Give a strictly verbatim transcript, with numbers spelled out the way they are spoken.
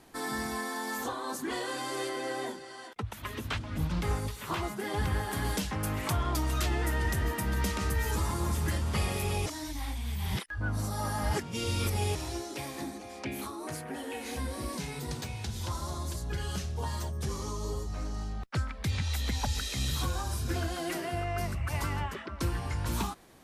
France Bleu. France Bleu. France Bleu. France Bleu. France Bleu Poitou. France Bleu.